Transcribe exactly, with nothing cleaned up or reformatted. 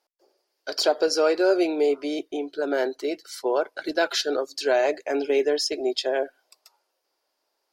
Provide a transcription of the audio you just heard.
A trapezoidal wing may be implemented for reduction of drag and radar signature.